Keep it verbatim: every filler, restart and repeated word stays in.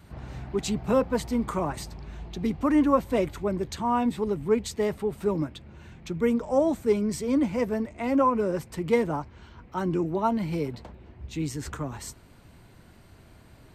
which he purposed in Christ, to be put into effect when the times will have reached their fulfillment, to bring all things in heaven and on earth together under one head, Jesus Christ.